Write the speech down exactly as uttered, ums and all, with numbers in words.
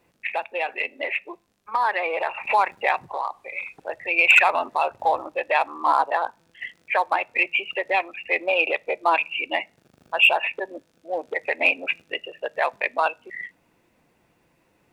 Statuia de Eminescu. Marea era foarte aproape, că ieșeam în balcon, vedeam marea, sau mai precis vedeam femeile pe margine. Așa stând multe femei, nu știu de ce stăteau pe margine.